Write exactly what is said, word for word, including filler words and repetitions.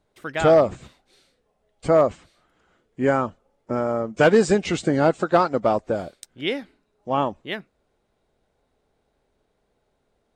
Forgot. Tough. Tough. Yeah. Uh, that is interesting. I'd forgotten about that. Yeah. Wow. Yeah.